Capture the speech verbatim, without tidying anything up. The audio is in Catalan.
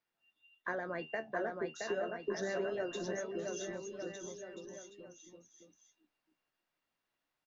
A la meitat de la cocció poseu-hi els musclos.